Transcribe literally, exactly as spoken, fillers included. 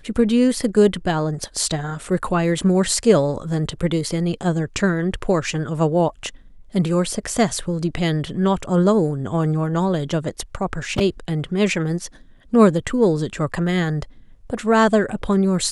To produce a good balanced staff requires more skill than to produce any other turned portion of a watch, and your success will depend not alone on your knowledge of its proper shape and measurements, nor the tools at your command, but rather upon your